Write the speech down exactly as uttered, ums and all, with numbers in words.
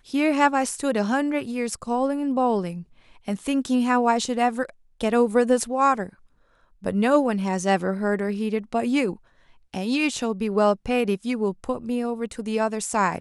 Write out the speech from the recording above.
Here have I stood a hundred years calling and bawling, and thinking how I should ever get over this water. But no one has ever heard or heeded but you, and you shall be well paid if you will put me over to the other side.